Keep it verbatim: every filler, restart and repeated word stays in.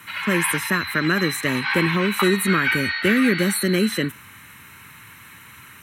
place to shop for Mother's Day than Whole Foods Market. They're your destination